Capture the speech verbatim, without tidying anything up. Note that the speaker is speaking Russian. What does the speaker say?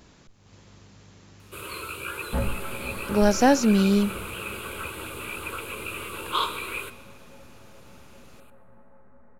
глаза змеи.